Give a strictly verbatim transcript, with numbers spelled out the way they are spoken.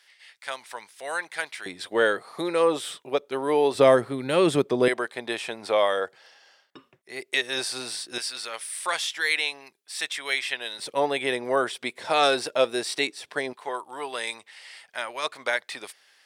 come from foreign countries where who knows what the rules are, who knows what the labor conditions are. It, it, this is this is a frustrating situation, and it's only getting worse because of the state Supreme Court ruling. Uh, welcome back to the